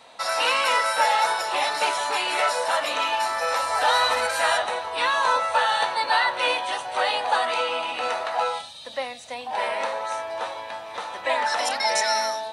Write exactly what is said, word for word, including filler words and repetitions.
Berenstain Bears. The Berenstain Bears.